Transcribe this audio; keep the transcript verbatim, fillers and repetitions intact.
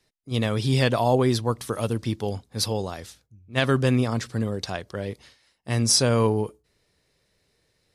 you know, he had always worked for other people his whole life, never been the entrepreneur type, right? And so